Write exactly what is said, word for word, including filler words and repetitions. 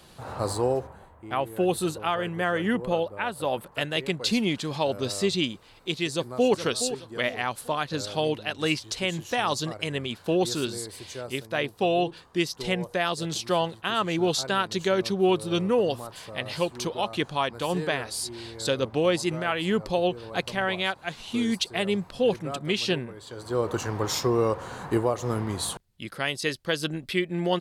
Our forces are in Mariupol, Azov, and they continue to hold the city. It is a fortress where our fighters hold at least ten thousand enemy forces. If they fall, this ten thousand strong army will start to go towards the north and help to occupy Donbass. So the boys in Mariupol are carrying out a huge and important mission. Ukraine says President Putin wants